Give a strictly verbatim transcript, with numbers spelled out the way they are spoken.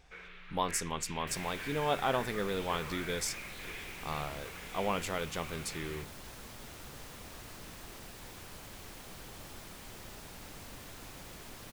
months and months and months, I'm like, you know what, I don't think I really want to do this. Uh, I want to try to jump into